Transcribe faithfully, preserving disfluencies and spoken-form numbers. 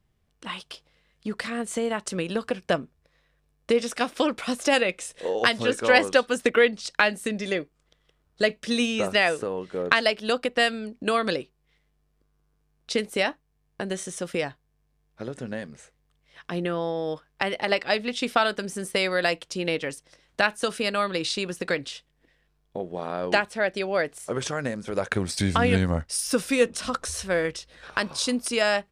Like, you can't say that to me. Look at them. They just got full prosthetics oh and just God. dressed up as the Grinch and Cindy Lou. Like, please That's now. so good. And, like, look at them normally. Cinzia and this is Sophia. I love their names. I know. And, and like, I've literally followed them since they were, like, teenagers. That's Sophia normally. She was the Grinch. Oh, wow. That's her at the awards. I wish our names were that cool. Stephen Newmar. Sophia Tuxford and Cinzia